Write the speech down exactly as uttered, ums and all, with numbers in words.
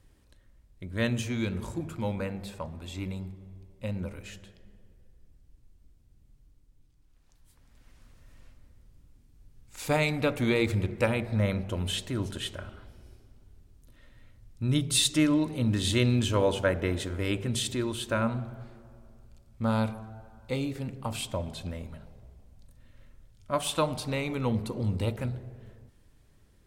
Ik wens u een goed moment van bezinning en rust. Fijn dat u even de tijd neemt om stil te staan. Niet stil in de zin zoals wij deze weken stilstaan, maar even afstand nemen. Afstand nemen om te ontdekken